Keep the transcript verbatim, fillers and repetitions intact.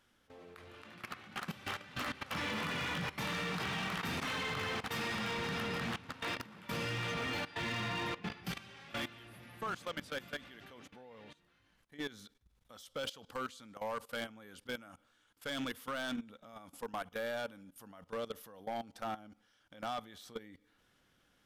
First, let me say thank you to Coach Broyles. He is a special person to our family, has been a family friend uh, for my dad and for my brother for a long time, and obviously